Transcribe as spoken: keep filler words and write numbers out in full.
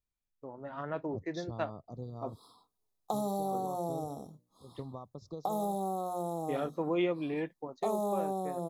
तो हमें आना तो उसी दिन अच्छा। था। अरे यार। अब आ तो फिर फिर तुम वापस कैसे आए? यार आ तो वही, अब लेट पहुंचे ऊपर फिर। आ